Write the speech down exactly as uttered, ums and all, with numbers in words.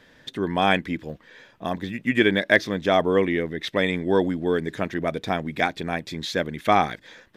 Just to remind people, because um, you, you did an excellent job earlier of explaining where we were in the country by the time we got to nineteen seventy-five.